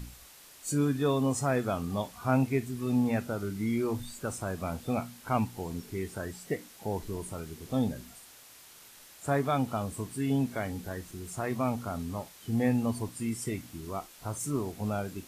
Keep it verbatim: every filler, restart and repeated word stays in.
通常の裁判の判決文にあたる理由を付した裁判所が官報に掲載して公表されることになります。裁判官訴追委員会に対する裁判官の罷免の訴追請求は多数行われてき